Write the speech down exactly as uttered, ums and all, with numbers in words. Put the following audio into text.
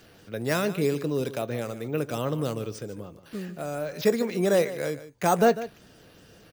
ഞാൻ കേൾക്കുന്നത് ഒരു കഥയാണ്, നിങ്ങൾ കാണുന്നതാണ് ഒരു സിനിമ. ശരിക്കും ഇങ്ങനെ കഥ